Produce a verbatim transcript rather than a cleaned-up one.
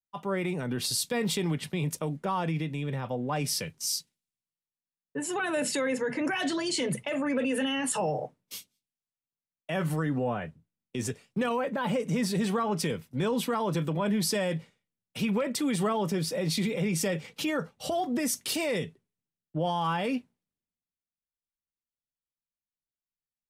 operating under suspension, which means, oh God, he didn't even have a license. This is one of those stories where, congratulations, everybody's an asshole. Everyone is. No, not his, his relative, Mills' relative, the one who said, he went to his relatives and, she, and he said, here, hold this kid. Why?